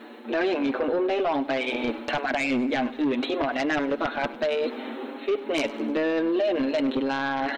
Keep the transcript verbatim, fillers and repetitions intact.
แล้วอย่างนี้คุณอุ้มได้ลองไปทำอะไรอย่างอื่นที่หมอแนะนำหรือเปล่าครับไปฟิตเนสเดินเล่นเล่นกีฬา